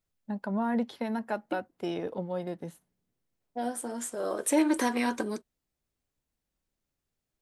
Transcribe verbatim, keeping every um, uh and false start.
なんか回りきれなかったっていう思い出です。そうそうそう。全部食べようと思って